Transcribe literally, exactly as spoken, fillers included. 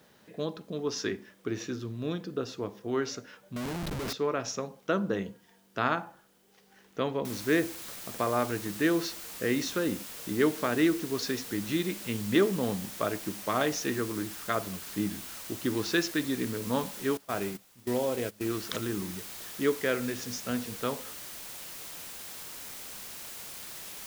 Conto com você. Preciso muito da sua força, muito da sua oração também, tá? Então vamos ver? A palavra de Deus é isso aí. E eu farei o que vocês pedirem em meu nome, para que o Pai seja glorificado no Filho. O que vocês pedirem em meu nome, eu farei. Glória a Deus, aleluia. E eu quero nesse instante, então,